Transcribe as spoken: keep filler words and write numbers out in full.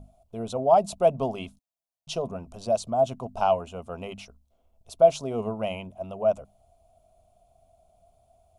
There is a widespread belief that children possess magical powers over nature, especially over rain and the weather.